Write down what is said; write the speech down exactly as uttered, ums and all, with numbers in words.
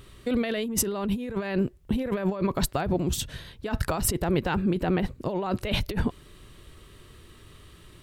Kyllä meillä ihmisillä on hirveän, hirveän voimakas taipumus jatkaa sitä, mitä, mitä me ollaan tehty.